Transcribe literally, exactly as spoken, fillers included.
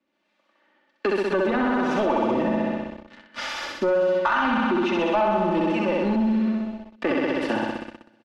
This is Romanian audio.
Îți dădea voie să ai pe cineva lângă tine în pedeță.